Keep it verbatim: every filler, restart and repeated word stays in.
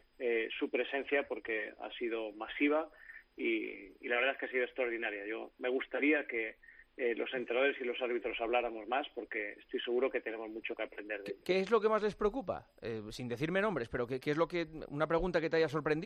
eh, su presencia porque ha sido masiva y, y la verdad es que ha sido extraordinaria. Yo me gustaría que eh, los entrenadores y los árbitros habláramos más porque estoy seguro que tenemos mucho que aprender de ellos. ¿Qué es lo que más les preocupa? Eh, sin decirme nombres, pero ¿qué, qué es lo que una pregunta que te haya sorprendido?